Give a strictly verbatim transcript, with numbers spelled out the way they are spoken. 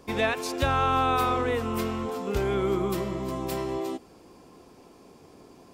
That star in